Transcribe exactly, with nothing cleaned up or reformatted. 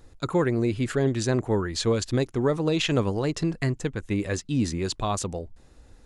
Accordingly, he framed his enquiry so as to make the revelation of a latent antipathy as easy as possible.